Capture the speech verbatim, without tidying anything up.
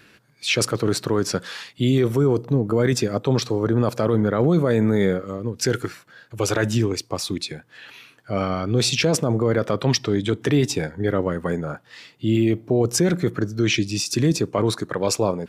сейчас который строится. И вы вот, ну, говорите о том, что во времена Второй мировой войны ну, церковь возродилась, по сути. Но сейчас нам говорят о том, что идет Третья мировая война. И по церкви в предыдущие десятилетия, по русской православной,